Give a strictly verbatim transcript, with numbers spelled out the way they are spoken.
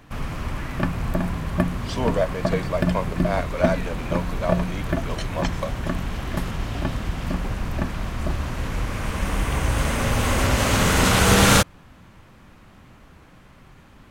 Sewer rat may taste like pumpkin pie, but I never know because I wouldn't eat the filthy motherfucker.